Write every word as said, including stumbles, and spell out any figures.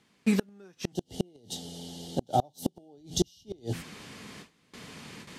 The merchant appeared and asked the boy to share